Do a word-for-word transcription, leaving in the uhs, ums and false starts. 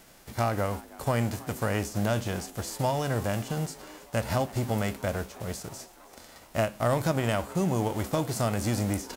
Chicago coined the phrase nudges for small interventions that help people make better choices. At our own company now, Humu, what we focus on is using these